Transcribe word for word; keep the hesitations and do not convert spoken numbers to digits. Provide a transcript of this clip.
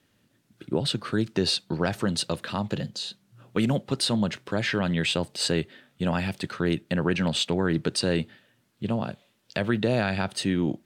But you also create this reference of competence. Well, you don't put so much pressure on yourself to say, you know, I have to create an original story, but say, you know what, every day I have to